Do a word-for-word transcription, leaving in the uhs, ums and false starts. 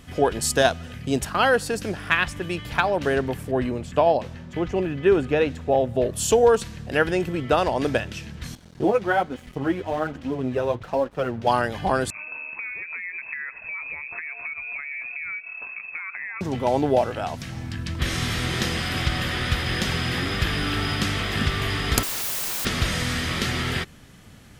important step. The entire system has to be calibrated before you install it. So what you'll need to do is get a twelve volt source, and everything can be done on the bench. You want to grab the three orange, blue, and yellow color-coded wiring harness. Will go on the water valve.